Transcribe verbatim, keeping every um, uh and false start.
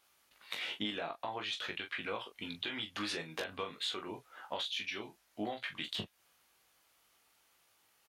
Il a enregistré depuis lors une demi-douzaine d'albums solo, en studio ou en public.